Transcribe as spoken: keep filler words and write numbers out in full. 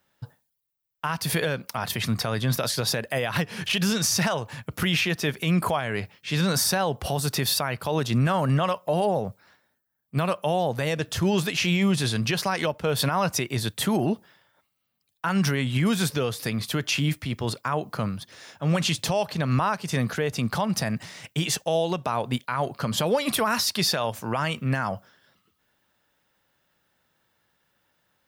Artific- uh, artificial intelligence, that's because I said A I. She doesn't sell appreciative inquiry. She doesn't sell positive psychology. No, not at all. Not at all. They are the tools that she uses. And just like your personality is a tool, Andrea uses those things to achieve people's outcomes. And when she's talking and marketing and creating content, it's all about the outcome. So I want you to ask yourself right now,